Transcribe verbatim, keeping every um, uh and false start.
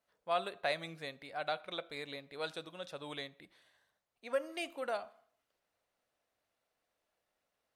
వాళ్ళు టైమింగ్స్ ఏంటి, ఆ డాక్టర్ల పేర్లు ఏంటి, వాళ్ళు చదువుకున్న చదువులు ఏంటి, ఇవన్నీ కూడా